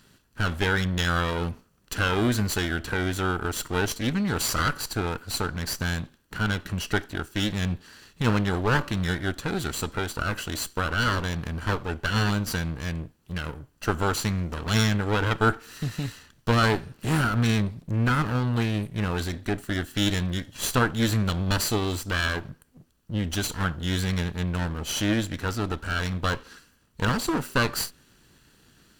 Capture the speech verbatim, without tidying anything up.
have very narrow toes, and so your toes are, are squished. Even your socks, to a certain extent, kind of constrict your feet. And you know, when you're walking, your your toes are supposed to actually spread out and, and help with balance and, and you know, traversing the land or whatever. But yeah, I mean, not only, you know, is it good for your feet, and you start using the muscles that you just aren't using in, in normal shoes because of the padding, but it also affects